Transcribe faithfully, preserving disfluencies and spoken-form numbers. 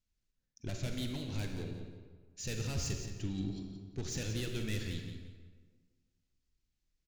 La famille Mondragon cédera cette tour pour servir de mairie.